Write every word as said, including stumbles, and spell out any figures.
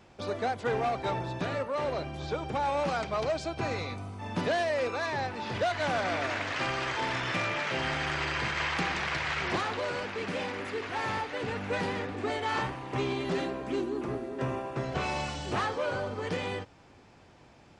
The country welcomes Dave Rowland, Sue Powell, and Melissa Dean. Dave and Sugar. My world begins with having a friend when I'm feeling blue. My world would end.